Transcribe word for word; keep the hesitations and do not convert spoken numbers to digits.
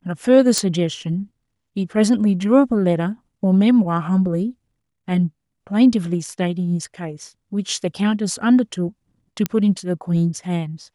On a further suggestion, he presently drew up a letter or memoir humbly and plaintively stating his case, which the Countess undertook to put into the Queen's hands.